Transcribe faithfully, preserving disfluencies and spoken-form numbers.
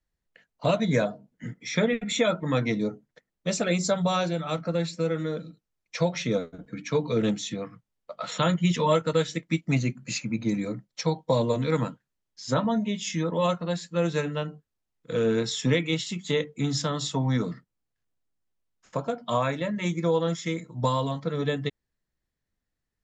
Abi ya şöyle bir şey aklıma geliyor. Mesela insan bazen arkadaşlarını çok şey yapıyor, çok önemsiyor. Sanki hiç o arkadaşlık bitmeyecekmiş gibi geliyor. Çok bağlanıyor ama zaman geçiyor. O arkadaşlıklar üzerinden e, süre geçtikçe insan soğuyor. Fakat ailenle ilgili olan şey bağlantın öyle